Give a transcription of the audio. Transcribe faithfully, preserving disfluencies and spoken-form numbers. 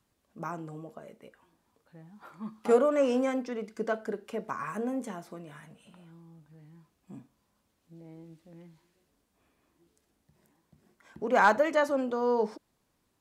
마흔 넘어가야 돼요. 그래요? 결혼의 인연줄이 그닥 그렇게 많은 자손이 아니에요. 어, 그래요? 응. 네, 이제. 우리 아들 자손도